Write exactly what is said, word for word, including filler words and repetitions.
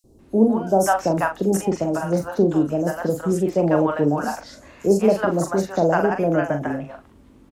Un dels camps principals d'estudi de l'astrofísica molecular és la formació estel·lar i planetària.